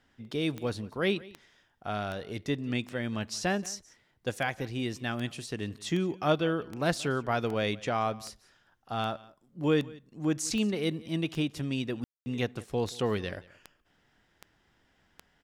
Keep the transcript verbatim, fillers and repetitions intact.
gave wasn't great. Uh, it didn't make very much sense. The fact that he is now interested in two other lesser, by the way, jobs uh, would would seem to in- indicate to me that we didn't get the full story there.